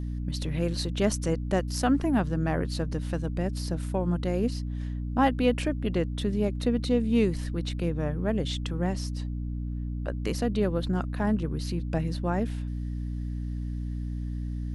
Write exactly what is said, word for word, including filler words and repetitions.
Mister Hale suggested that something of the merits of the feather-beds of former days might be attributed to the activity of youth, which gave a relish to rest. But this idea was not kindly received by his wife.